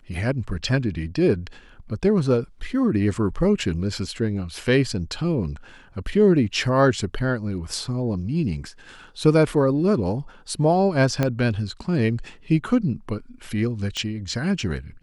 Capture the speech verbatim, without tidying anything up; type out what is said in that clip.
He hadn't pretended he did, but there was a purity of reproach in Missus Stringham's face and tone, a purity charged apparently with solemn meanings, so that for a little, small as had been his claim, he couldn't but feel that she exaggerated.